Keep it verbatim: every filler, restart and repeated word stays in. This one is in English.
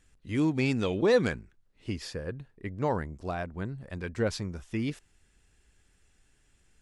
"You mean the women," he said, ignoring Gladwin and addressing the thief.